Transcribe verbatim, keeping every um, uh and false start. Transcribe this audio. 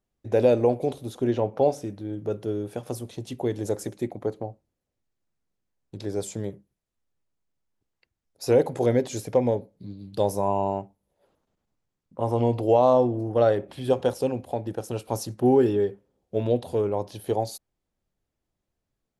d'aller à l'encontre de ce que les gens pensent et de, bah, de faire face aux critiques, quoi, et de les accepter complètement et de les assumer. C'est vrai qu'on pourrait mettre, je sais pas moi, dans un, dans un endroit où voilà, il y a plusieurs personnes, on prend des personnages principaux et on montre euh, leurs différences.